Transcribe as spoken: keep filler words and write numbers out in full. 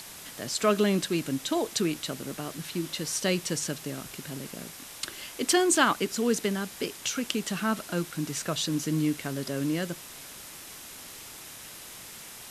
They're struggling to even talk to each other about the future status of the archipelago. It turns out it's always been a bit tricky to have open discussions in New Caledonia. The